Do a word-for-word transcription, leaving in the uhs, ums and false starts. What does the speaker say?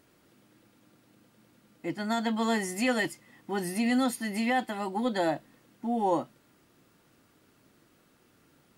Это надо было сделать вот с девяносто девятого года по